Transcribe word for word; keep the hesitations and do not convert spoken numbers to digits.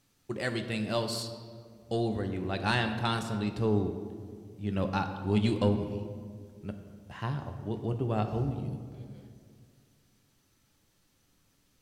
put everything else over you. Like I am constantly told, you know, I, well, you owe me. No, how? What, what do I owe you?